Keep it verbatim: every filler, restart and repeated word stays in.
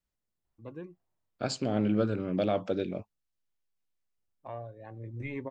بدل. اسمع عن البدل، انا بلعب بدل اه. اه يعني دي